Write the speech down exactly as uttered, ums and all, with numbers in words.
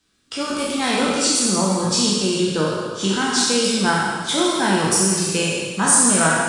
強的なエロティシズムを用いていると批判しているが、生涯を通じてマス目は